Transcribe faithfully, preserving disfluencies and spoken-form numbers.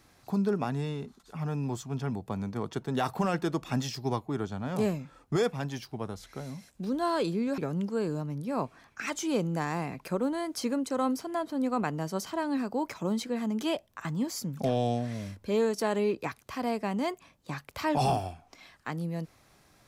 약혼들 많이 하는 모습은 잘 못 봤는데 어쨌든 약혼할 때도 반지 주고받고 이러잖아요. 네. 왜 반지 주고받았을까요? 문화인류연구에 의하면요. 아주 옛날 결혼은 지금처럼 선남선녀가 만나서 사랑을 하고 결혼식을 하는 게 아니었습니다. 어. 배우자를 약탈해가는 약탈혼 어. 아니면